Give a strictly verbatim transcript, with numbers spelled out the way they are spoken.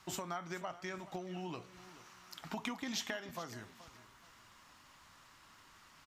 Bolsonaro debatendo com o Lula. Porque o que eles querem fazer?